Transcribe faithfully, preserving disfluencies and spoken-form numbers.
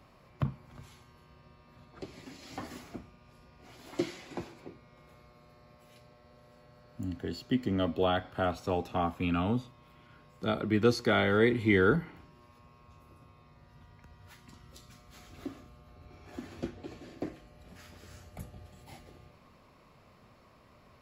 Okay, speaking of black pastel Tofino's, that would be this guy right here.